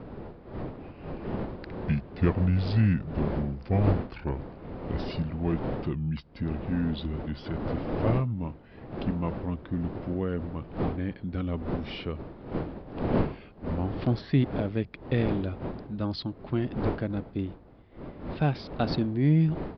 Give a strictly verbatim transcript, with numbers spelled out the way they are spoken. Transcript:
Éternisez dans mon ventre la silhouette mystérieuse de cette femme qui m'apprend que le poème naît dans la bouche. M'enfoncer avec elle dans son coin de canapé, face à ce mur